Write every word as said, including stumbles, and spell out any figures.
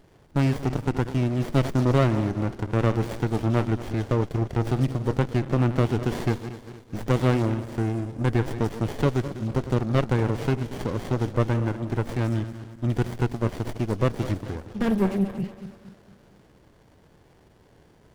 No jest to trochę taki niesmaczny moralnie jednak taka radość z tego, że nagle przyjechało tylu pracowników, bo takie komentarze też się zdarzają w mediach społecznościowych. Doktor Marta Jaroszewicz, ośrodek badań nad migracjami Uniwersytetu Warszawskiego. Bardzo dziękuję. Bardzo dziękuję.